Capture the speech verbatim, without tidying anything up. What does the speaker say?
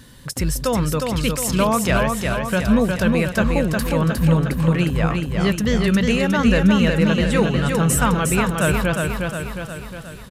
tillstånd och krigslagar för att motarbeta hot från Nordkorea. I ett videomeddelande meddelade Jon att han samarbetar för att